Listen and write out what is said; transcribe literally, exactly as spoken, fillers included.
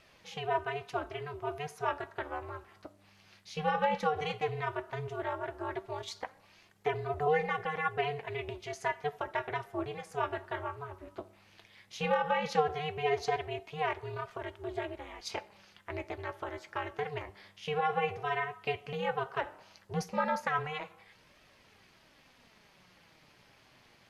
શિવાભાઈ ચૌધરીનું ભવ્ય સ્વાગત કરવામાં આવ્યું હતું. શિવાભાઈ ચૌધરી તેમના વતન જોરાવર ગઢ પહોંચતા તેમનું ઢોલ નગારા બેન્ડ અને ડીજે સાથે ફટાકડા ફોડીને સ્વાગત કરવામાં આવ્યું હતું. શિવાભાઈ ચૌધરી બે હજાર બે થી આર્મીમાં ફરજ બજાવી રહ્યા છે અને તેમના ફરજકાળ દરમિયાન શિવાભાઈ દ્વારા કેટલીય વખત દુશ્મનો સામે